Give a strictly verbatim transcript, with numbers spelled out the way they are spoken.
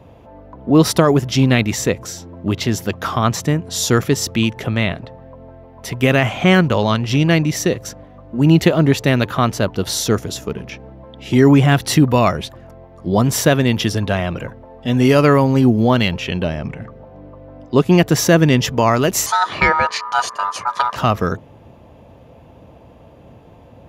We'll start with G ninety-six, which is the constant surface speed command. To get a handle on G ninety-six, we need to understand the concept of surface footage. Here we have two bars, one seven inches in diameter, and the other only one inch in diameter. Looking at the seven inch bar, let's see how much distance we can cover.